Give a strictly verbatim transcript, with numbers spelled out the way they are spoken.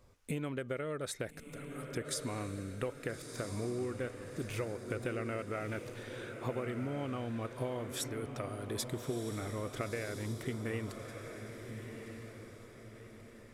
Inom de berörda släkterna tycks man dock efter mordet, dråpet eller nödvärnet ha varit måna om att avsluta diskussioner och tradering kring det inte.